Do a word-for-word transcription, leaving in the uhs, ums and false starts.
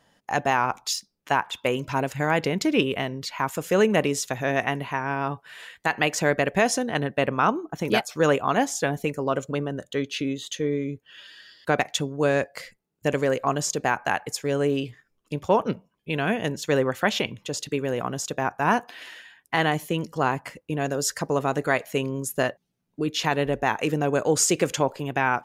about that being part of her identity and how fulfilling that is for her and how that makes her a better person and a better mum. I think yep. that's really honest. And I think a lot of women that do choose to go back to work that are really honest about that, it's really important, you know, and it's really refreshing just to be really honest about that. And I think like, you know, there was a couple of other great things that we chatted about, even though we're all sick of talking about